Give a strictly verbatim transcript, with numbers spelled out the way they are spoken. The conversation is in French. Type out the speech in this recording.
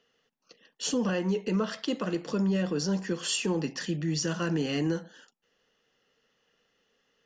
Son règne est marqué par les premières incursions des tribus araméennes.